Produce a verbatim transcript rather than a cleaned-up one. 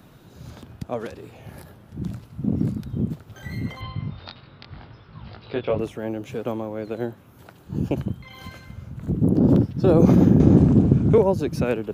already. Catch all this random shit on my way there. So, who all's excited to